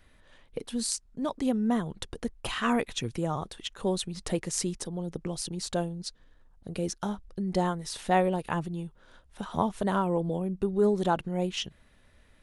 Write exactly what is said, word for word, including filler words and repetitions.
It was not the amount, but the character of the art which caused me to take a seat on one of the blossomy stones, and gaze up and down this fairy-like avenue for half an hour or more in bewildered admiration.